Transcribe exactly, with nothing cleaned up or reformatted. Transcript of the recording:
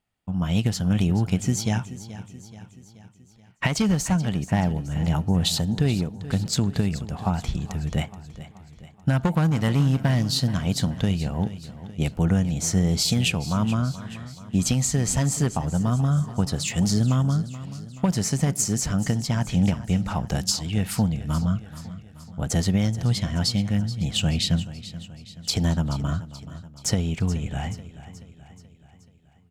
买一个什么礼物给自己啊？还记得上个礼拜我们聊过神队友跟猪队友的话题，对不对？那不管你的另一半是哪一种队友，也不论你是新手妈妈，已经是三四宝的妈妈，或者全职妈妈，或者是在职场跟家庭两边跑的职业妇女妈妈，我在这边都想要先跟你说一声，亲爱的妈妈，这一路以来